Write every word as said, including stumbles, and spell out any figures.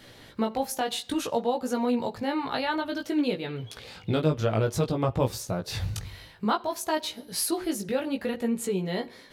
Ma powstać tuż obok, za moim oknem, a ja nawet o tym nie wiem. No dobrze, ale co to ma powstać? Ma powstać suchy zbiornik retencyjny